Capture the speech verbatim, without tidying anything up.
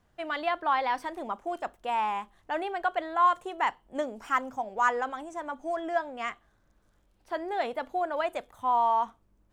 มาเรียบร้อยแล้วฉันถึงมาพูดกับแกแล้วนี่มันก็เป็นรอบที่แบบหนึ่งพันของวันแล้วมั้งที่ฉันมาพูดเรื่องเนี้ยฉันเหนื่อยที่จะพูดนะเว้ยเจ็บคอ